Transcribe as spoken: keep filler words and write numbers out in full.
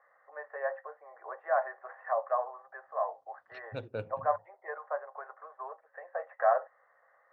comecei a, tipo assim, odiar a rede social pra uso pessoal, porque eu ficava o dia inteiro fazendo coisa pros outros, sem sair de casa.